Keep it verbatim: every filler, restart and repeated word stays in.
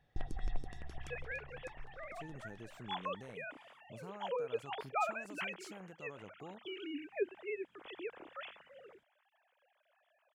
지금 잘 될 수는 있는데 뭐 상황에 따라서 구청에서 설치한 게 떨어졌고